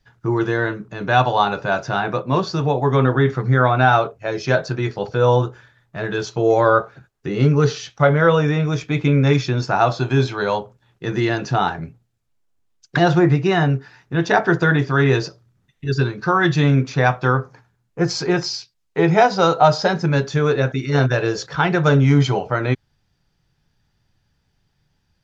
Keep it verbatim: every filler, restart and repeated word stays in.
who were there in, in Babylon at that time. But most of what we're going to read from here on out has yet to be fulfilled, and it is for the English, primarily the English-speaking nations, the house of Israel, in the end time. As we begin, you know, chapter thirty-three is is an encouraging chapter. It's it's it has a, a sentiment to it at the end that is kind of unusual for an